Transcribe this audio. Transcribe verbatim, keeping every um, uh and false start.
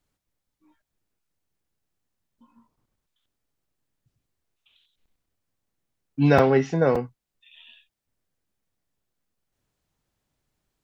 Não, esse não.